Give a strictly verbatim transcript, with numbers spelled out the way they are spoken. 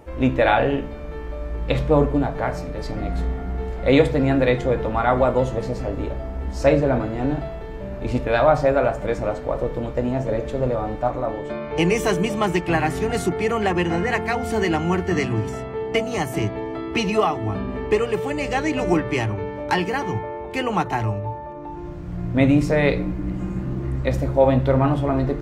Literal, es peor que una cárcel ese anexo. Ellos tenían derecho de tomar agua dos veces al día, seis de la mañana, y si te daba sed a las tres, a las cuatro, tú no tenías derecho de levantar la voz. En esas mismas declaraciones supieron la verdadera causa de la muerte de Luis. Tenía sed, pidió agua, pero le fue negada y lo golpearon, al grado que lo mataron. Me dice este joven, tu hermano solamente